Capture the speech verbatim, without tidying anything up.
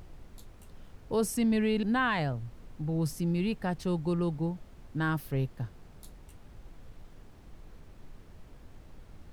Osimiri Nile bụ osimiri kacha ogologo n'Afrịka.